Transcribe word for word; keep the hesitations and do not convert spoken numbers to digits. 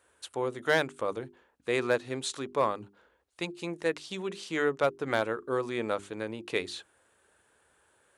As for the grandfather, they let him sleep on, thinking that he would hear about the matter early enough in any case.